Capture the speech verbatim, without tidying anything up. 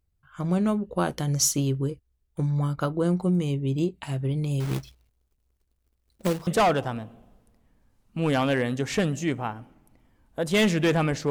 hamwe n'obukwatanisiibwe omu mwaka gw'enkumi ibiri abiri n'ebiri. 照着他们，牧羊的人就甚惧怕。而天使对他们说